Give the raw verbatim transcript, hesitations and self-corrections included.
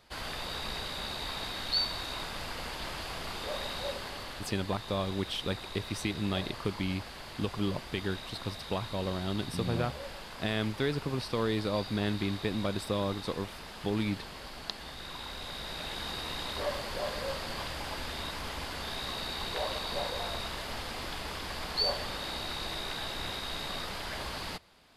Seen a black dog, which, like, if you see it in night, it could be look a lot bigger just because it's black all around it and stuff mm. like that. Um, there is a couple of stories of men being bitten by this dog and sort of bullied.